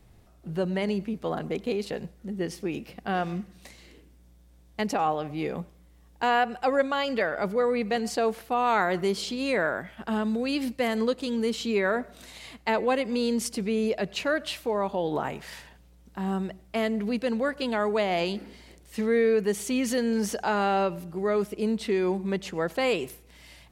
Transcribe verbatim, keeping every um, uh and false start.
the many people on vacation this week, um, and to all of you. Um, a reminder of where we've been so far this year. Um, we've been looking this year at what it means to be a church for a whole life. Um, and we've been working our way through the seasons of growth into mature faith.